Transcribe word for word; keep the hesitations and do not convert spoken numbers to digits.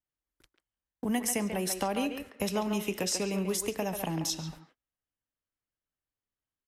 Un exemple històric és la unificació lingüística de França.